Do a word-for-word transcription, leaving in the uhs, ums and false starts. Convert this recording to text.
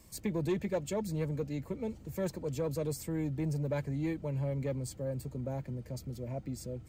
So people do pick up jobs and you haven't got the equipment. The first couple of jobs I just threw bins in the back of the ute, went home, gave them a spray and took them back, and the customers were happy. So